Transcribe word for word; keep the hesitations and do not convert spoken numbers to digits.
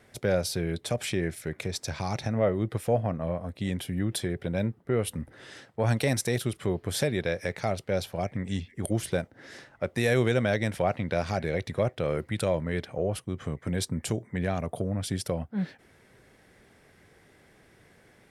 Carlsbergs øh, topchef Kirsten Hart, han var jo ude på forhånd og, og give interview til blandt andet Børsen, hvor han gav en status på, på salget af, af Carlsbergs forretning i, i Rusland. Og det er jo vel at mærke en forretning, der har det rigtig godt og bidrager med et overskud på, på næsten to milliarder kroner sidste år. Mm.